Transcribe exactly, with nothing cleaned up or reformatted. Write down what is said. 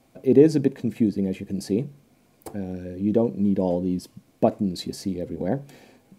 It is a bit confusing, as you can see. Uh, you don't need all these buttons you see everywhere.